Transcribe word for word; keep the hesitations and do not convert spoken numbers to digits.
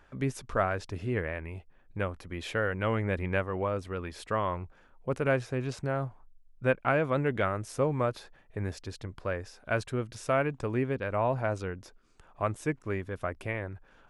I'd be surprised to hear Annie. No, to be sure, knowing that he never was really strong. What did I say just now? That I have undergone so much in this distant place, as to have decided to leave it at all hazards, on sick leave if I can,